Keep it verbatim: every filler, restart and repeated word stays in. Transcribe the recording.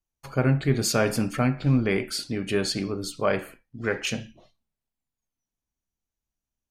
currently resides in Franklin Lakes, New Jersey with his wife, Gretchen.